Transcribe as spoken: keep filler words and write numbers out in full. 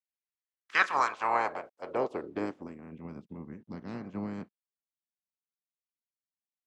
Kids will enjoy it, but adults are definitely gonna enjoy this movie. Like, I enjoy it.